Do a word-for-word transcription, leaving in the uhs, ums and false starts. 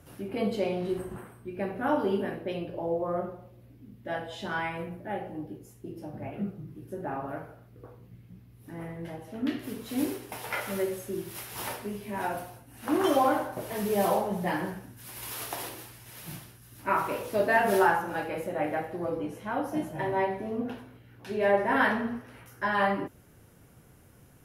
You can change it. You can probably even paint over that shine. I think it's it's okay. It's a dollar. And that's from the kitchen. So let's see. We have one more and we are almost done. Okay, so that's the last one. Like I said, I got two of these houses and I think we are done. And